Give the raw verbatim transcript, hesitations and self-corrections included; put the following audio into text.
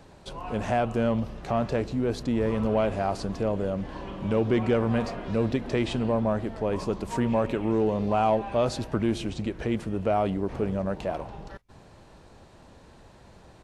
and have them contact U S D A and the White House and tell them, no big government, no dictation of our marketplace, let the free market rule and allow us as producers to get paid for the value we're putting on our cattle.